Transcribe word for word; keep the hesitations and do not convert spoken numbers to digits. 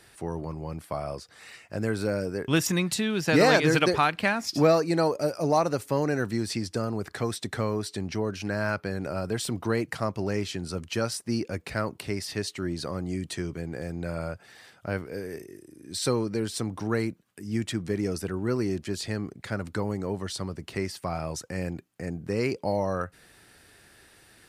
four one one files. And there's a... There, Listening to? Is that yeah, like, is it a podcast? Well, you know, a, a lot of the phone interviews he's done with Coast to Coast and George Knapp, and uh, there's some great compilations of just the account case histories on YouTube. And, and uh, I've, uh, so there's some great YouTube videos that are really just him kind of going over some of the case files, and and they are...